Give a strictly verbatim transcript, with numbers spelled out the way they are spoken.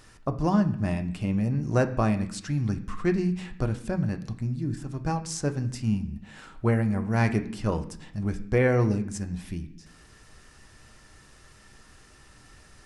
A blind man came in, led by an extremely pretty but effeminate-looking youth of about seventeen, wearing a ragged kilt and with bare legs and feet.